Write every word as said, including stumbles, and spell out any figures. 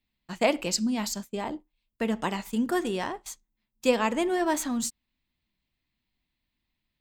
hacer, que es muy asocial, pero para cinco días, llegar de nuevas a un